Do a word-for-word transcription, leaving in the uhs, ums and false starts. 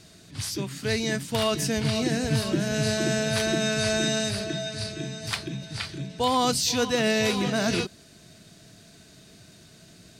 سفره فاطمیه باز شده ای مرد